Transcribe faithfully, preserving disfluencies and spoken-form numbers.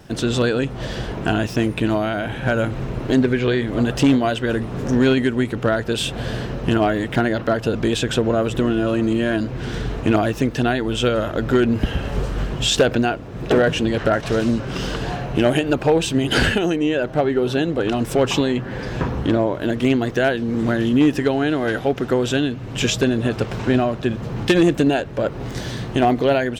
Lately, and I think you know I had a individually and the team wise we had a really good week of practice. You know I kind of got back to the basics of what I was doing early in the year, and you know I think tonight was a, a good step in that direction to get back to it. And you know hitting the post, I mean early in the year that probably goes in, but you know unfortunately, you know in a game like that where you need it to go in or you hope it goes in, it just didn't hit the you know did, didn't hit the net. But you know I'm glad I was